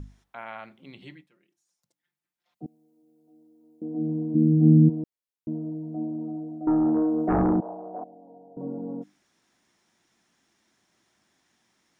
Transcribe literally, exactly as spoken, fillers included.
and inhibitories.